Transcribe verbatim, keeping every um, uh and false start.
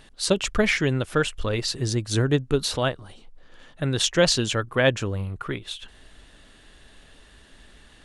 Such pressure in the first place is exerted but slightly, and the stresses are gradually increased.